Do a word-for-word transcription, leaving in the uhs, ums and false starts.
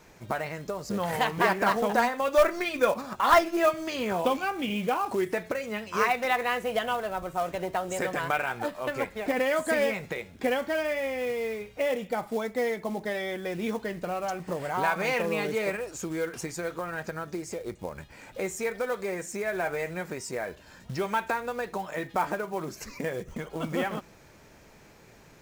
Pareja entonces. No, y hasta juntas son... hemos dormido. ¡Ay, Dios mío! Son amigas. Cuy te preñan y... Ay, mira, Nancy, ya no hables más, por favor, que te está hundiendo. Se está embarrando. Okay. Creo que... Siguiente. Creo que Erika fue que como que le dijo que entrara al programa. La Bernie ayer subió, se hizo con esta noticia y pone: es cierto lo que decía la Bernie oficial. Yo matándome con el pájaro por ustedes. Un día más.